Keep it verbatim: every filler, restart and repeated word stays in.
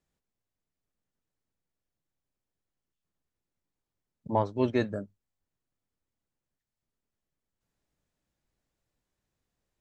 مظبوط جدا.